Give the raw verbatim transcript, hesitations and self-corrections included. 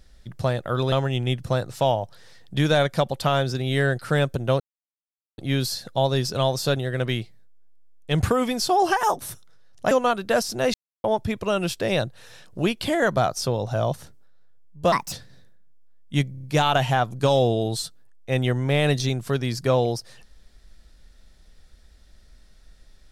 You plant early summer and you need to plant in the fall. Do that a couple times in a year and crimp, and don't use all these, and all of a sudden you're going to be improving soil health. Like, not a destination. I want people to understand. We care about soil health, but you got to have goals, and you're managing for these goals.